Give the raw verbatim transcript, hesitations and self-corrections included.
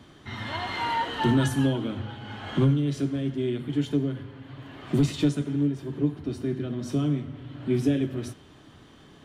У нас много. Но у меня есть одна идея. Я хочу, чтобы вы сейчас оглянулись вокруг, кто стоит рядом с вами, и взяли просто